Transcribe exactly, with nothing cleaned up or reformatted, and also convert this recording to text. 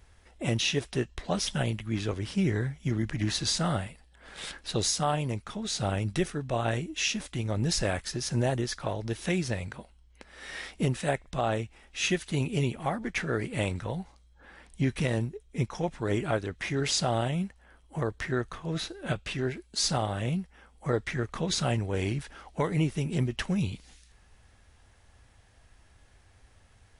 and shift it plus nine degrees over here, you reproduce a sine. So sine and cosine differ by shifting on this axis, and that is called the phase angle. In fact, by shifting any arbitrary angle, you can incorporate either pure sine or a pure, cos a pure sine or a pure cosine wave or anything in between.